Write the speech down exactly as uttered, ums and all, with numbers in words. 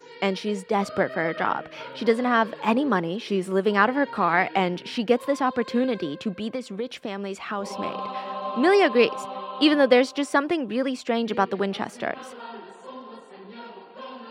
and she's desperate for a job. She doesn't have any money. She's living out of her car, and she gets this opportunity to be this rich family's housemaid. Millie agrees, even though there's just something really strange about the Winchesters.